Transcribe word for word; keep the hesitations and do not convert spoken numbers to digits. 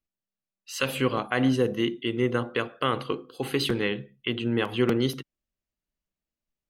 Safura Alizadeh est née d'un père peintre professionnel et d'une mère violoniste.